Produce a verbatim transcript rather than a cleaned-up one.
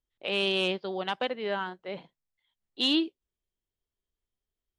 eh, tuvo una pérdida antes y